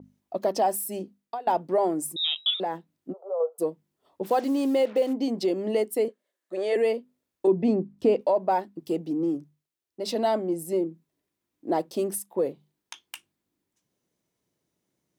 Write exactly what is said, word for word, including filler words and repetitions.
ọkachasị ọla bronze na ọla ndị ọzọ. Ụfọdụ n'ime ebe ndị njem nleta gụnyere Obi nke Ọba nke Benin, National Museum na King Square.